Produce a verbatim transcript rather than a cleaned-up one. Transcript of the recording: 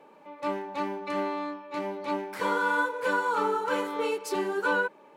Come go with me to the